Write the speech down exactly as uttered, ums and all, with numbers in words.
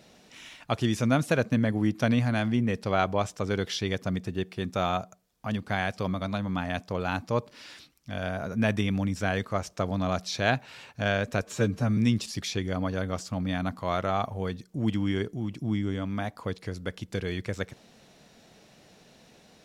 Aki viszont nem szeretné megújítani, hanem vinné tovább azt az örökséget, amit egyébként a anyukájától, meg a nagymamájától látott, ne démonizáljuk azt a vonalat se. Tehát szerintem nincs szüksége a magyar gasztronómiának arra, hogy úgy, új, úgy újuljon meg, hogy közben kitöröljük ezeket